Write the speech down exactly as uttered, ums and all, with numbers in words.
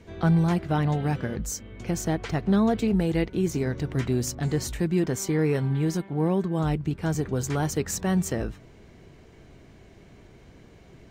Unlike vinyl records, cassette technology made it easier to produce and distribute Assyrian music worldwide because it was less expensive.